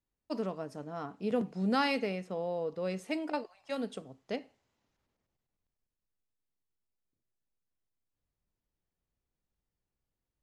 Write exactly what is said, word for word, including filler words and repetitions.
들어가잖아. 이런 문화에 대해서 너의 생각, 의견은 좀 어때?